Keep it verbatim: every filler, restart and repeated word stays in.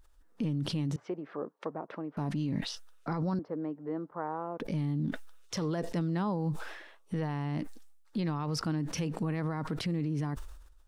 in Kansas City for, for about twenty-five years. I wanted to make them proud and to let them know that, you know, I was going to take whatever opportunities I